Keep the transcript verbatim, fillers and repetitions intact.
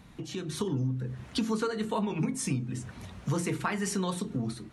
absoluta, que funciona de forma muito simples. Você faz esse nosso curso,